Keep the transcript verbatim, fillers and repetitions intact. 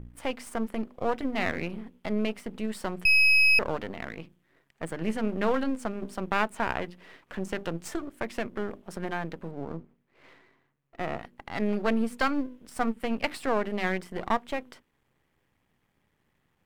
takes something ordinary and makes it do something extraordinary. Altså ligesom Nolan, som, som bare tager et koncept om tid, for eksempel, og så vender han det på hovedet. Uh, and when he's done something extraordinary to the object,